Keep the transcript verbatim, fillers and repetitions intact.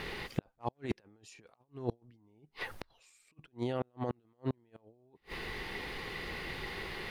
La parole est à Monsieur Arnaud Robinet, pour soutenir l'amendement numéro